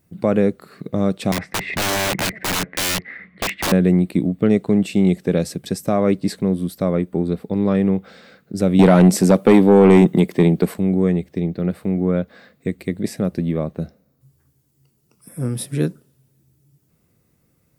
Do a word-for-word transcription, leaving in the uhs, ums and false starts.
úpadek částečný, některé ty tištěné deníky úplně končí, některé se přestávají tisknout, zůstávají pouze v onlineu, zavírání se za paywally, některým to funguje, některým to nefunguje. Jak, jak vy se na to díváte? Já myslím, že